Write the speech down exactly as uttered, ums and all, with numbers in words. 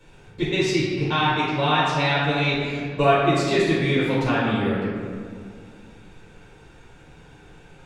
Busy guys, lots happening, but it's just a beautiful time of year.